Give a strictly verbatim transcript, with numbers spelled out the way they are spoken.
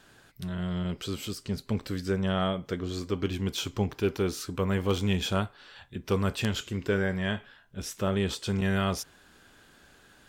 Przede wszystkim z punktu widzenia tego, że zdobyliśmy trzy punkty, to jest chyba najważniejsze i to na ciężkim terenie. Stal jeszcze nie raz